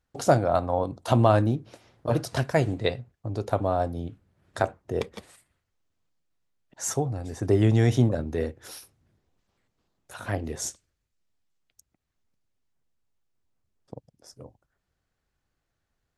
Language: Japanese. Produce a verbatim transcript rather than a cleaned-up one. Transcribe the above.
奥さんがあの、たまに、割と高いんで、ほんとたまに買って、そうなんです。で、輸入品なんで、高いんです。そうなんですよ。